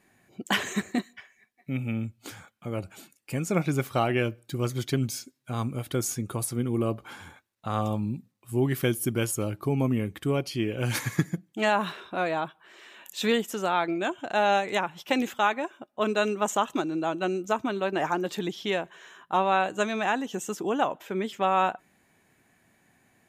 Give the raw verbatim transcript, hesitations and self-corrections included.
mhm. Oh Gott. Kennst du noch diese Frage, du warst bestimmt ähm, öfters in Kosovo in Urlaub, ähm, wo gefällt es dir besser? Koma mir, Kroatien. Ja, oh ja. Schwierig zu sagen, ne? Äh, ja, ich kenne die Frage. Und dann, was sagt man denn da? Und dann sagt man den Leuten, ja, natürlich hier. Aber seien wir mal ehrlich, es ist Urlaub. Für mich war